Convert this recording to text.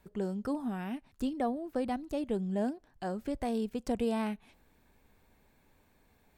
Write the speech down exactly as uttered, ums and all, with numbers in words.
Lực lượng cứu hỏa chiến đấu với đám cháy rừng lớn ở phía tây Victoria.